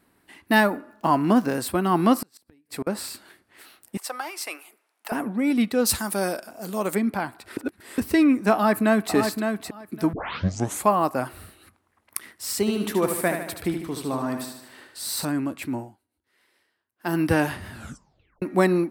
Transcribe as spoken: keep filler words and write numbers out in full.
Now, our mothers, when our mothers speak to us, it's amazing. That really does have a, a lot of impact. The thing that I've noticed, I've noticed the father seemed to affect people's lives so much more. And uh, when